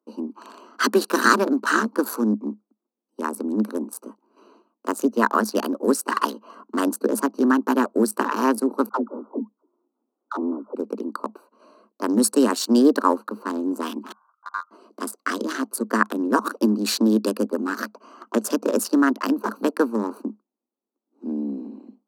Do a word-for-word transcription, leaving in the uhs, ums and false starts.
Hab ich gerade im Park gefunden. Yasemin grinste. Das sieht ja aus wie ein Osterei. Meinst du, es hat jemand bei der Ostereiersuche vergessen? Anja schüttelte den Kopf. Dann müsste ja Schnee draufgefallen sein. Das Ei hat sogar ein Loch in die Schneedecke gemacht, als hätte es jemand einfach weggeworfen. Hm.